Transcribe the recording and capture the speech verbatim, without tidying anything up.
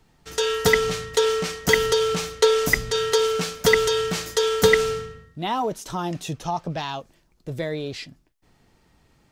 Now it's time to talk about the variation.